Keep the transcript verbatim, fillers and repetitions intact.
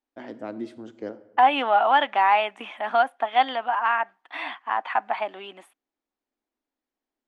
عادي، ما عنديش مشكلة. ايوه وارجع عادي. هو استغل بقى، قعد قعد حبه حلوين.